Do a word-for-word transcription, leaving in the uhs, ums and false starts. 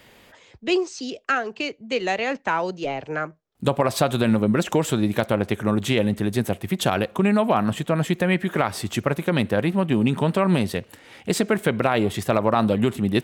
bensì anche della realtà odierna. Dopo l'assaggio del novembre scorso dedicato alle tecnologie e all'intelligenza artificiale, con il nuovo anno si torna sui temi più classici, praticamente al ritmo di un incontro al mese. E se per febbraio si sta lavorando agli ultimi dettagli,